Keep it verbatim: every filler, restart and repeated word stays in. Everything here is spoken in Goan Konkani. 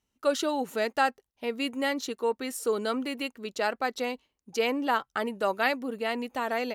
कश्यो उफेंतात हें विज्ञान शिकोवपी सोनम दिदीक विचारपाचें जेन्ला आनी दोगांय भुरग्यांनी थारायलें.